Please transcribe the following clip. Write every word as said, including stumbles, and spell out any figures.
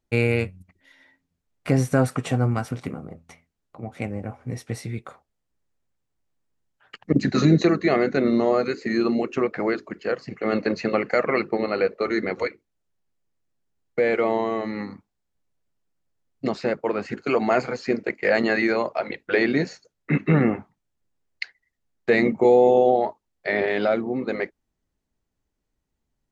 Eh, ¿qué has estado escuchando más últimamente? Como género en específico. Si te soy sincero, últimamente no he decidido mucho lo que voy a escuchar, simplemente enciendo el carro, le pongo en aleatorio y me voy. Pero, mm, no sé, por decirte lo más reciente que he añadido a mi playlist, tengo el álbum de